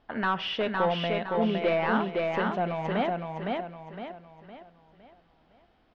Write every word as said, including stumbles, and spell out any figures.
nasce, nasce come un'idea, un'idea senza nome, senza nome